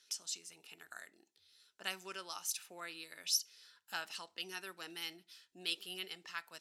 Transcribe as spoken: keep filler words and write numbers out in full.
until she's in kindergarten. But I would have lost four years of helping other women, making an impact with